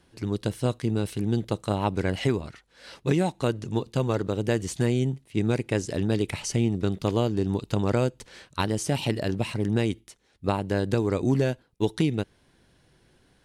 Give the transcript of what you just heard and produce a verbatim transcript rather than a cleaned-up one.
المتفاقمة في المنطقة عبر الحوار. ويعقد مؤتمر بغداد اثنين في مركز الملك حسين بن طلال للمؤتمرات على ساحل البحر الميت بعد دورة أولى أقيمت